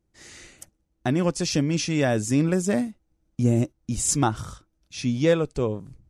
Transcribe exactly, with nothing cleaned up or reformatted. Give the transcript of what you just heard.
אני רוצה שמי שיאזין לזה, ישמח, שיהיה לו טוב,